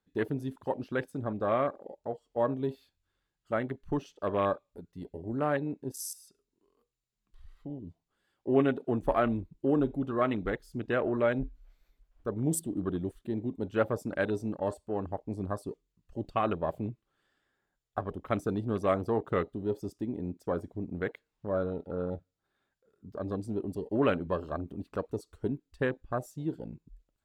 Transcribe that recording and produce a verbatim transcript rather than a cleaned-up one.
defensiv grottenschlecht sind, haben da auch ordentlich reingepusht, aber die O-Line ist puh, ohne und vor allem ohne gute Runningbacks mit der O-Line, da musst du über die Luft gehen. Gut, mit Jefferson, Addison, Osborne, Hockenson hast du brutale Waffen, aber du kannst ja nicht nur sagen, so Kirk, du wirfst das Ding in zwei Sekunden weg, weil äh, ansonsten wird unsere O-Line überrannt und ich glaube, das könnte passieren.